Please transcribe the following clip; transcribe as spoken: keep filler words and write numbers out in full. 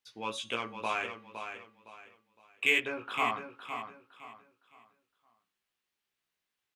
was dubbed by Kader Khan.